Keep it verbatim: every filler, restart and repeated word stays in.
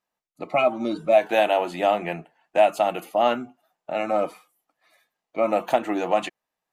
The problem is back then I was young and that sounded fun. I don't know if going to a country with a bunch of